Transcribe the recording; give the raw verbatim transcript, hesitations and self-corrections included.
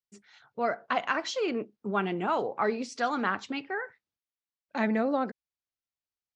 Or I actually want to know, are you still a matchmaker? I'm no longer